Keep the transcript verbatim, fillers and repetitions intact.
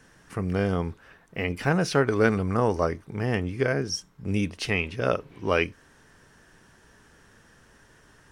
from them and kind of started letting them know, like, man, you guys need to change up. Like,